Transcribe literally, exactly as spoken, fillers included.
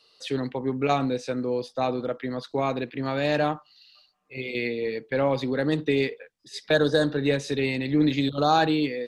un po' più blanda, essendo stato tra prima squadra e primavera, e, però sicuramente spero sempre di essere negli undici titolari e